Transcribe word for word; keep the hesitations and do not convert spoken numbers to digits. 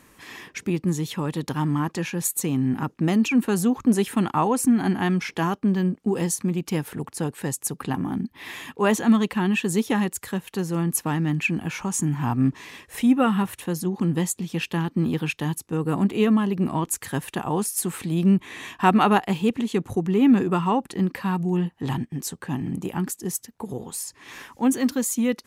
spielten sich heute dramatische Szenen ab. Menschen versuchten sich von außen an einem startenden U S-Militärflugzeug festzuklammern. U S-amerikanische Sicherheitskräfte sollen zwei Menschen erschossen haben. Fieberhaft versuchen westliche Staaten, ihre Staatsbürger und ehemaligen Ortskräfte auszufliegen, haben aber erhebliche Probleme, überhaupt in Kabul landen zu können. Die Angst ist groß. Uns interessiert,